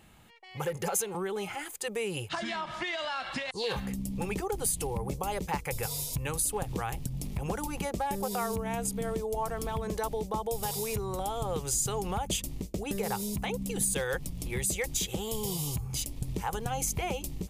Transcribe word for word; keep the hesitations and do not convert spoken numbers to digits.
But it doesn't really have to be. How y'all feel out there? Look, when we go to the store, we buy a pack of gum. No sweat, right? And what do we get back with our raspberry watermelon double bubble that we love so much? We get a thank you, sir. Here's your change. Have a nice day.